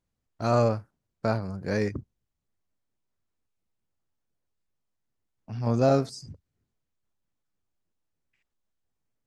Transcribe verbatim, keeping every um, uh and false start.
اه، فاهمك، اي. هو ده بس.